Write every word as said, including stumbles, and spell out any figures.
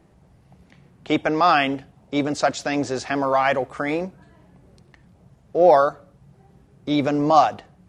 Keep in mind, even such things as hemorrhoidal cream or even mud